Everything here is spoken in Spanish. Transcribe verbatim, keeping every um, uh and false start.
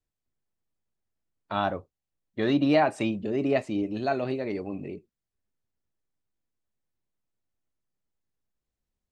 Claro. Yo diría, sí, yo diría sí, es la lógica que yo pondría.